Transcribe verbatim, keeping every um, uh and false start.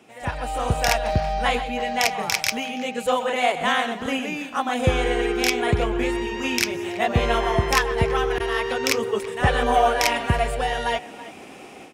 Chopper so sucker, life be the nectar. Leave niggas over there dying and bleeding. I'm ahead of the game like your bitch be weaving. That mean I'm on top like ramen and like a noodles. Tell them all that, now they sweating like